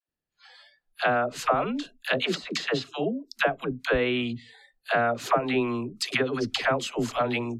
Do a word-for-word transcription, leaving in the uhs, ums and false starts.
uh, fund. Uh, if successful, that would be uh, funding together with council funding